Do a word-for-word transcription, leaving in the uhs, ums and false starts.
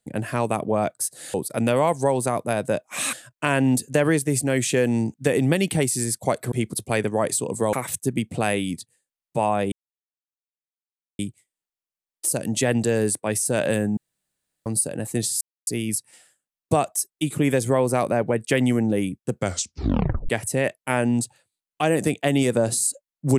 and how that works. And there are roles out there that, and there is this notion that in many cases is quite cool people to play the right sort of role have to be played by certain genders, by certain, on certain ethnicities. But equally, there's roles out there where genuinely the best get it. And I don't think any of us would